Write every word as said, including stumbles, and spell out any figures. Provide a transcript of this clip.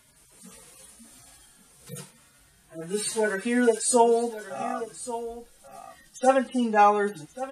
And this sweater here that sold, uh, sold, uh, seventeen dollars.